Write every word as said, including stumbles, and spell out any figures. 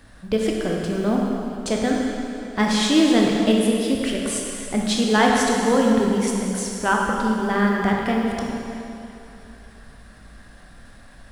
Difficult, you know, Chetan, as she is an executrix and she likes to go into these things, property, land, that kind of thing.